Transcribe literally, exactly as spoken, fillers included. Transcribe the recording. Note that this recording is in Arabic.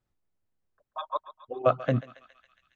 هو